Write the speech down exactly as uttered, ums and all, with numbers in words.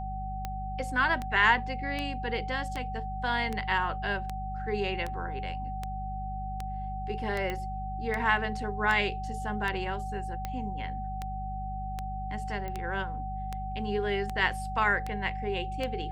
it's not a bad degree, but it does take the fun out of creative writing, because you're having to write to somebody else's opinion instead of your own, and you lose that spark and that creativity